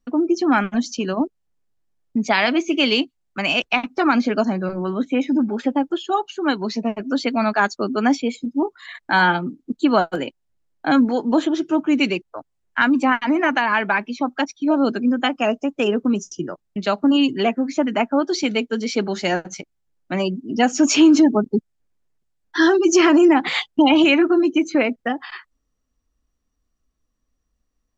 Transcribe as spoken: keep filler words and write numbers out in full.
এরকম কিছু মানুষ ছিল যারা বেসিক্যালি মানে এ- একটা মানুষের কথা আমি তোমাকে বলবো, সে শুধু বসে থাকতো, সব সময় বসে থাকতো, সে কোনো কাজ করতো না, সে শুধু আহ কি বলে আহ, ব- বসে বসে প্রকৃতি দেখতো। আমি জানি না তার আর বাকি সব কাজ কিভাবে হতো, কিন্তু তার ক্যারেক্টারটা এরকমই ছিল। যখনই লেখকের সাথে দেখা হতো সে দেখতো যে সে বসে আছে, মানে জাস্ট হচ্ছে এনজয় করতে। আমি জানি না, হ্যাঁ এরকমই কিছু একটা।